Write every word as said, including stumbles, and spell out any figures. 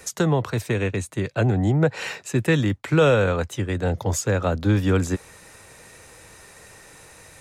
Tristement préféré rester anonyme, c'était les pleurs tirés d'un concert à deux viols et